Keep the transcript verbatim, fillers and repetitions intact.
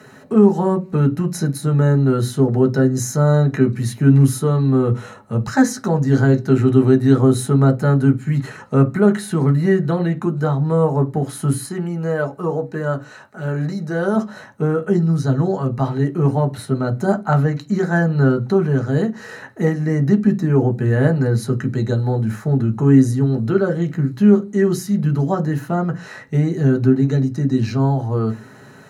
Europe euh, toute cette semaine euh, sur Bretagne cinq, euh, puisque nous sommes euh, euh, presque en direct, je devrais dire, euh, ce matin depuis euh, Ploc-sur-Lier dans les Côtes-d'Armor pour ce séminaire européen euh, leader. Euh, et nous allons euh, parler Europe ce matin avec Irène Tolleret. Elle est députée européenne. Elle s'occupe également du Fonds de cohésion de l'agriculture et aussi du droit des femmes et euh, de l'égalité des genres. Euh,